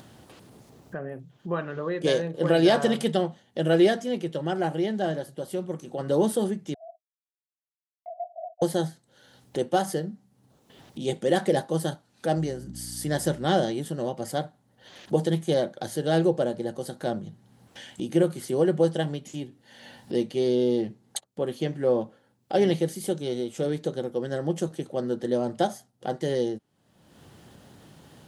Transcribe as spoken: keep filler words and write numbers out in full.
También. Bueno, lo voy a tener en, en cuenta. realidad tenés que to- en realidad tienes que tomar las riendas de la situación, porque cuando vos sos víctima, cosas te pasen y esperás que las cosas cambien sin hacer nada, y eso no va a pasar. Vos tenés que hacer algo para que las cosas cambien. Y creo que si vos le podés transmitir de que, por ejemplo, hay un ejercicio que yo he visto que recomiendan muchos, que es cuando te levantás, antes de